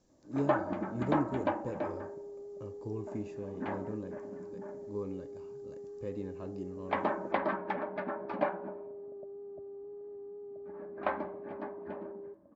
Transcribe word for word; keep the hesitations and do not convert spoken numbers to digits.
Yeah, you don't go and pet a, a goldfish, right? Like, you don't like like go and like like pet it and hug it and all, right?